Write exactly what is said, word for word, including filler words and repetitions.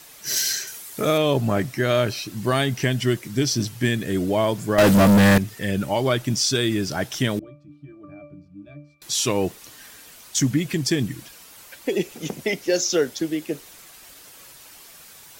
Oh, my gosh. Brian Kendrick, this has been a wild ride, my man. And all I can say is I can't wait to hear what happens next. So, to be continued. Yes, sir. To be continued.